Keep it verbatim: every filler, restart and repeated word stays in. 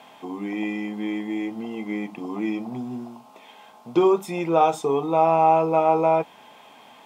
Do re re re mi re do re mi. Do ti la sol la la la.